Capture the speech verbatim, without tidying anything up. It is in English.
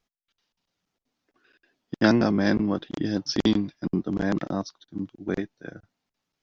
The younger man what he had seen, and the man asked him to wait there.